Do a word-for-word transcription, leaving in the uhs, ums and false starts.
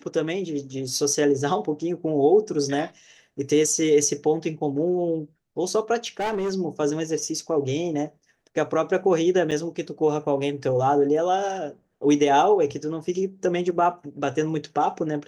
também de, de socializar um pouquinho com outros, né? E ter esse, esse ponto em comum, ou só praticar mesmo, fazer um exercício com alguém, né? Porque a própria corrida, mesmo que tu corra com alguém do teu lado ali, ela... O ideal é que tu não fique também de ba- batendo muito papo, né?